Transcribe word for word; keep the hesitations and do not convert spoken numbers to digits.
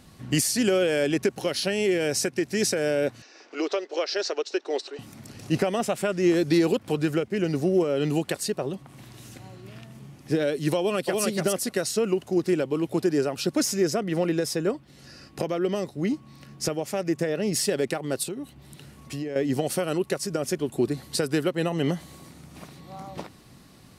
Ici, l'été prochain, cet été, l'automne prochain, ça va tout être construit. Ils commencent à faire des, des routes pour développer le nouveau, euh, le nouveau quartier par là. Euh, il va y avoir un quartier avoir un identique quartier. à ça, l'autre côté, là-bas, l'autre côté des arbres. Je ne sais pas si les arbres, ils vont les laisser là. Probablement que oui. Ça va faire des terrains ici avec arbres matures. Puis euh, ils vont faire un autre quartier identique de l'autre côté. Ça se développe énormément.